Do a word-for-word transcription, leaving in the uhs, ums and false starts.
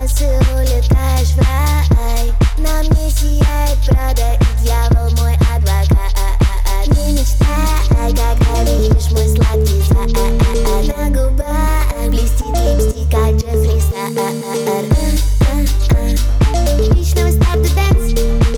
Ты улетаешь в рай, на мне сияет Прада, и дьявол мой адвокат. Не мечтай, когда видишь мой сладкий зад. На губах блестит липстик, как Джеффри Стар. Лично в Start to Dance.